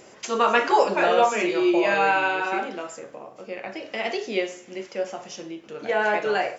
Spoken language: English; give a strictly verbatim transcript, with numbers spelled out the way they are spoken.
no but Michael loves Singapore already he really loves Singapore okay I think I think he has lived here sufficiently to like kind of